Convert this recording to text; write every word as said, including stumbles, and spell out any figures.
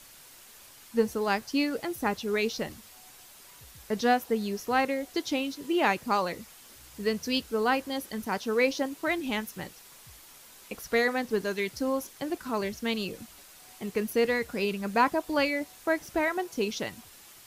Then select Hue and Saturation. Adjust the Hue slider to change the eye color. Then tweak the lightness and saturation for enhancement. Experiment with other tools in the Colors menu, and consider creating a backup layer for experimentation.